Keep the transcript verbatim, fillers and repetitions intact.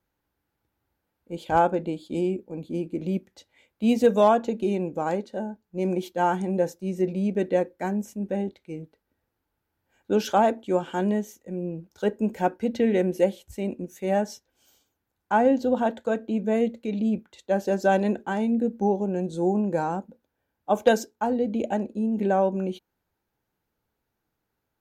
Ich habe dich je und je geliebt. Diese Worte gehen weiter, nämlich dahin, dass diese Liebe der ganzen Welt gilt. So schreibt Johannes im dritten Kapitel, im sechzehnten Vers, also hat Gott die Welt geliebt, dass er seinen eingeborenen Sohn gab, auf dass alle, die an ihn glauben, nicht